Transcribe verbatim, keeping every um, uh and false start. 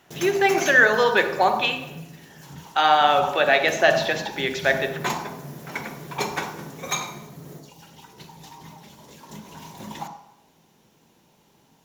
A few things that are a little bit clunky, uh, but I guess that's just to be expected.